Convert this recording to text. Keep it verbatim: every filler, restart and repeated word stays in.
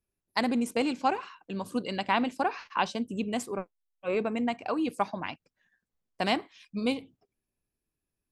انا بالنسبه لي الفرح المفروض انك عامل فرح عشان تجيب ناس قريبه منك قوي يفرحوا معاك. تمام. م...